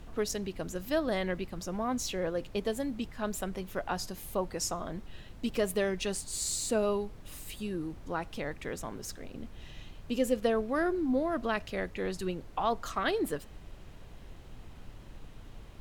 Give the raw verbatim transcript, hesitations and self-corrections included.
person becomes a villain or becomes a monster, like it doesn't become something for us to focus on because there are just so few black characters on the screen. Because if there were more black characters doing all kinds of